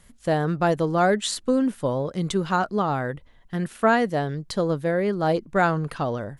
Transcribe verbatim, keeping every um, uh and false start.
them by the large spoonful into hot lard and fry them till a very light brown color.